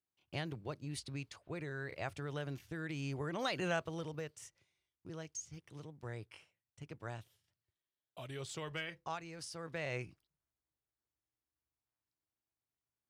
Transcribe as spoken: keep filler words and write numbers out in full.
and what used to be Twitter after eleven thirty. We're going to lighten it up a little bit. We like to take a little break, take a breath. Audio sorbet? Audio sorbet.